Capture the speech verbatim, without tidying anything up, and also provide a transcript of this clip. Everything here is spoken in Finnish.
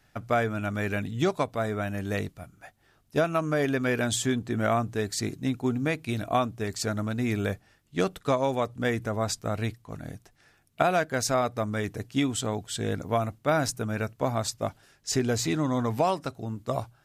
päivänä meidän jokapäiväinen leipämme. Ja anna meille meidän syntimme anteeksi, niin kuin mekin anteeksi annamme niille, jotka ovat meitä vastaan rikkoneet. Äläkä saata meitä kiusaukseen, vaan päästä meidät pahasta, sillä sinun on valtakunta